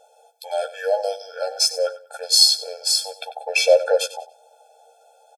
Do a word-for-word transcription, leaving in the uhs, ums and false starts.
Това е било на, ja mislim, kroz svu tu košarkašku